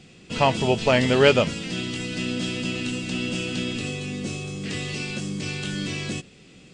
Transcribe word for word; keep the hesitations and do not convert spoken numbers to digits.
comfortable playing the rhythm.